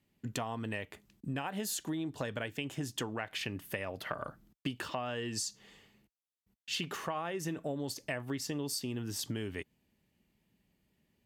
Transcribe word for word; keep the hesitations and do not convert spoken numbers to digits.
Dominic, not his screenplay, but I think his direction failed her, because she cries in almost every single scene of this movie.